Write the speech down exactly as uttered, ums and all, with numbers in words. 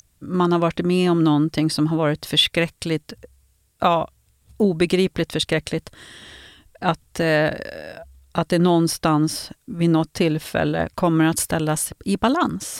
man har varit med om någonting som har varit förskräckligt, ja, obegripligt förskräckligt, att, eh, att det någonstans vid något tillfälle kommer att ställas i balans.